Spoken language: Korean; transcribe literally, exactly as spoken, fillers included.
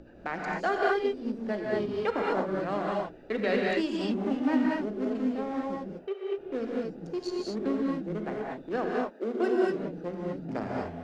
맛이 떠들어지니까 이게 필요가 없거든요. 그리고 멸치 뭉통만 오 분에서 칠십오 도 정도로 말아주고요. 오 분 정도.